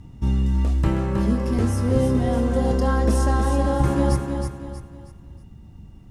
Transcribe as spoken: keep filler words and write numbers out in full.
You can swim in the dark side of your